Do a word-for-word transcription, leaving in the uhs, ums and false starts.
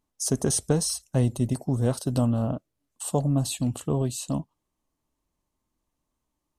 Cette espèce a été découverte dans la formation Florissant.